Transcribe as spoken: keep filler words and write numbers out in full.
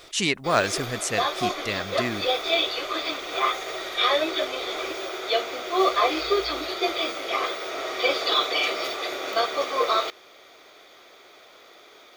She it was who had said, "Heap damn dude."